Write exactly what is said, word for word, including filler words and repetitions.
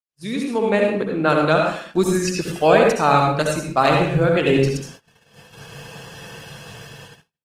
süßen Moment miteinander, wo sie sich gefreut haben, dass sie beide Hörgeräte